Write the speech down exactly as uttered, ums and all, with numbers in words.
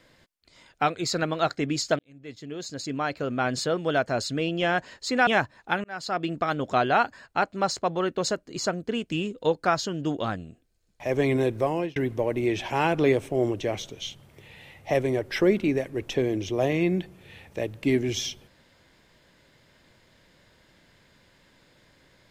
Ang isa namang aktivistang indigenous na si Michael Mansell mula Tasmania, sinabi niya ang nasabing panukala at mas paborito sa isang treaty o kasunduan. Having an advisory body is hardly a form of justice. Having a treaty that returns land, that gives